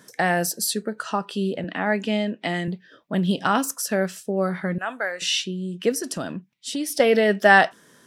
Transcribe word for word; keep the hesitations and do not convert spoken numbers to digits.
as super cocky and arrogant, and when he asks her for her number, she gives it to him. She stated that